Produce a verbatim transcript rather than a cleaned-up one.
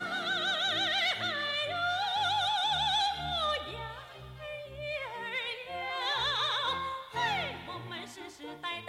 时代